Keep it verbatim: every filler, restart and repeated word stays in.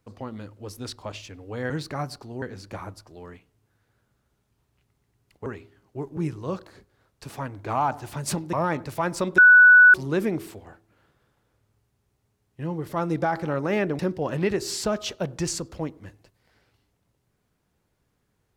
appointment was this question: where's God's glory? Where is God's glory? Where we look to find God, to find something fine, to find something living for. You know, we're finally back in our land and temple, and it is such a disappointment.